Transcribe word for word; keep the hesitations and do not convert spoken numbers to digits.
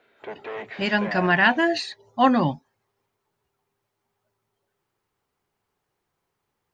Eren camarades o no?